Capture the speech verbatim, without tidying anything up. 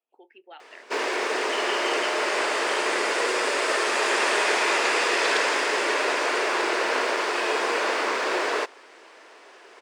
cool people out there.